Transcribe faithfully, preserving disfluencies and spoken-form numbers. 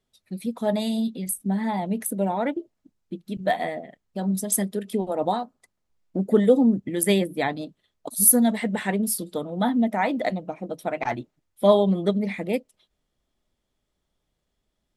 ففي قناة اسمها ميكس بالعربي، بتجيب بقى كام مسلسل تركي ورا بعض، وكلهم لذاذ يعني. خصوصا انا بحب حريم السلطان، ومهما تعد انا بحب اتفرج عليه، فهو من ضمن الحاجات.